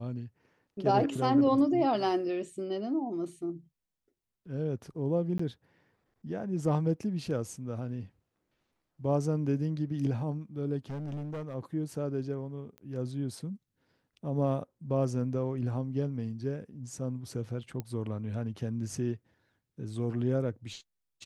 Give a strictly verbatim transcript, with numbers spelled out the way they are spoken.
Hani Belki sen de onu gerektirenlerimiz. değerlendirirsin. Neden olmasın? Evet, olabilir. Yani zahmetli bir şey aslında, hani bazen dediğin gibi ilham böyle kendiliğinden akıyor, sadece onu yazıyorsun. Ama bazen de o ilham gelmeyince insan bu sefer çok zorlanıyor. Hani kendisi e, zorlayarak bir